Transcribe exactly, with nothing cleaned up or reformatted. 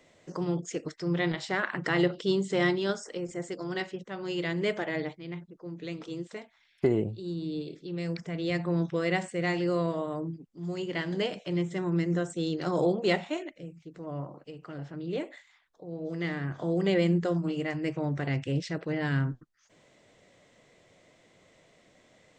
como se acostumbran allá. Acá a los quince años eh, se hace como una fiesta muy grande para las nenas que cumplen quince Sí, y, y me gustaría como poder hacer algo muy grande en ese momento así, ¿no? O un viaje eh, tipo eh, con la familia o una, o un evento muy grande como para que ella pueda